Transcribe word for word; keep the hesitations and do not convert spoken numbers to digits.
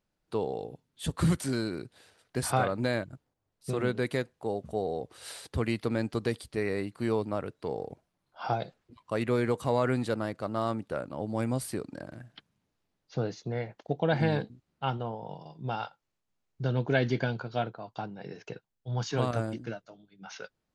と植物ですかはい。らね。それうん。で結構こうトリートメントできていくようになると、はい。なんかいろいろ変わるんじゃないかなみたいな思いますよね。そうですね。ここら辺、うん。あの、まあ、どのくらい時間かかるかわかんないですけど、面白いトピックはい。だと思います。